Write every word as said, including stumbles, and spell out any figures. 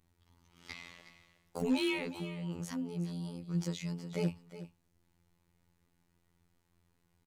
공일공삼님이 문자 주셨는데